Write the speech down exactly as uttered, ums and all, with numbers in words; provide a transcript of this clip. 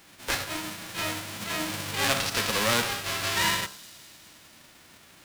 have to stick to the road.